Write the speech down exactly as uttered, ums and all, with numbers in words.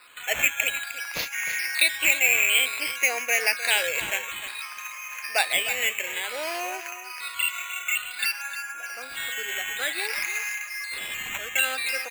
¿A ti qué, qué tiene este hombre en la cabeza? Vale, hay un entrenador. Vale, vamos a cubrir las vallas. Ahorita no vamos a